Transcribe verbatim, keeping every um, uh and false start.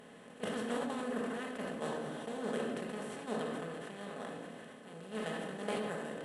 It is no longer practicable wholly to conceal them from the family, and even from the neighborhood.